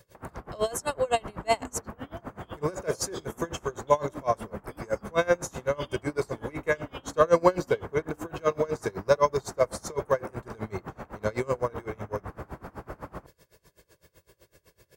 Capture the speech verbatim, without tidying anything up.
Well, that's not what I do best. You let that sit in the fridge for as long as possible. If you have plans, you don't have to do this on the weekend. Start on Wednesday. Put it in the fridge on Wednesday. Let all this stuff soak right into the meat. You know, you don't want to do it anymore.